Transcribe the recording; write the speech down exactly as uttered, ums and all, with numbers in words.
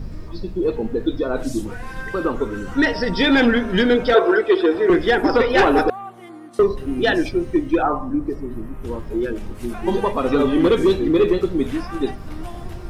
Puisque tout est complet, que Dieu a tout demandé. Pourquoi il doit encore venir? Mais c'est Dieu même lui-même qui a voulu que Jésus revienne. Parce qu'il y a il y a les choses que Dieu a voulu que Jésus soit fait. Pourquoi par exemple? J'aimerais bien, bien que tu me dises